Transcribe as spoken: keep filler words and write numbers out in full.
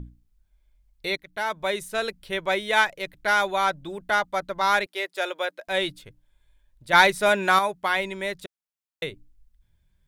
एकटा बैसल खेबैआ एकटा वा दूटा पतवारकेँ चलबैत अछि, जाहिसँ नाओ पानिमे चलैत छै।